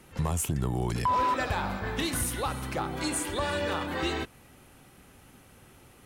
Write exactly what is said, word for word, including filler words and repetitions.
Maslinovo ulje. I slatka, i slana, i...